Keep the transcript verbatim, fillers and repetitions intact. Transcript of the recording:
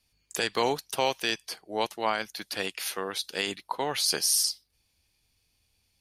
They both thought it worthwhile to take first aid courses.